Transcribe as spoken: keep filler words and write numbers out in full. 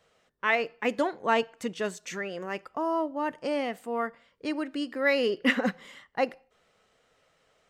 I I don't like to just dream like, oh, what if, or it would be great. Like,